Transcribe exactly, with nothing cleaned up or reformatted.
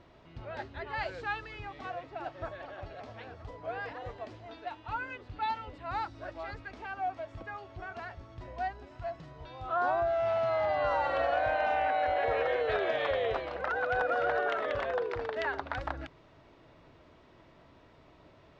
Okay, show me your bottle top. Right, the orange bottle top, which is the colour of a still product, wins this.